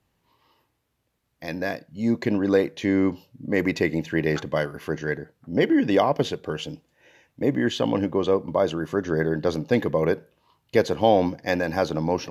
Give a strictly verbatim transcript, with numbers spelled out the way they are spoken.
and that you can relate to maybe taking three days to buy a refrigerator. Maybe you're the opposite person. Maybe you're someone who goes out and buys a refrigerator and doesn't think about it, gets it home, and then has an emotional